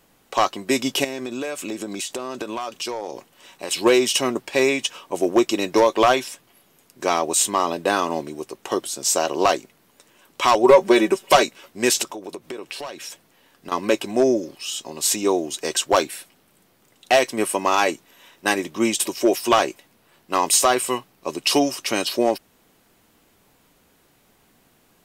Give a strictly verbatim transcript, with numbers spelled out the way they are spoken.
Pac and Biggie came and left, leaving me stunned and lockjawed. As rage turned the page of a wicked and dark life, God was smiling down on me with a purpose inside a light. Powered up, ready to fight, mystical with a bit of trife. Now I'm making moves on the C O's ex-wife. Asked me if I'm alright, ninety degrees to the fourth flight. Now I'm cipher of the truth, transformed